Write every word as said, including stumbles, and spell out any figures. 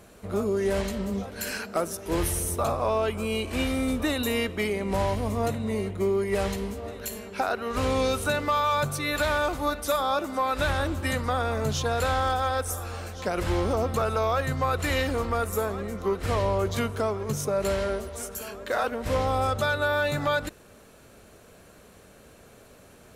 گویم از قصه‌های این دل بیمار میگویم هر روز ما تیره و تار مانند محشر است کرب و بلای ما دیم زنگ و کاج و کوثر است کرب و بلای ما